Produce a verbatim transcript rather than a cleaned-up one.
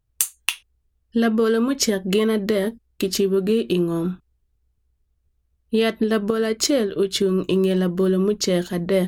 Labolo mucek gin adek kicibogi i ngom. Yat labolo acel ocung i nge labolo mucek adek.